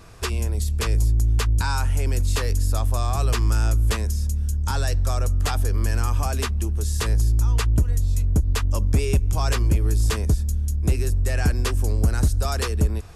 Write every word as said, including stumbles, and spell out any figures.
Being expense, I'll Heyman checks off of all of my events. I like all the profit, man, I hardly do percents. I don't do that shit. A big part of me resents niggas that I knew from when I started in it.